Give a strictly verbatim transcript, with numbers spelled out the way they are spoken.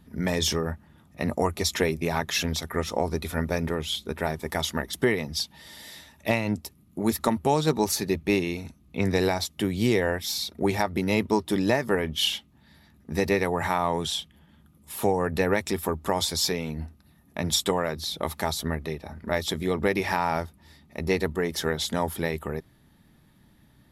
measure and orchestrate the actions across all the different vendors that drive the customer experience. And with composable C D P, in the last two years, we have been able to leverage the data warehouse for directly for processing and storage of customer data, right? So if you already have a Databricks or a Snowflake or a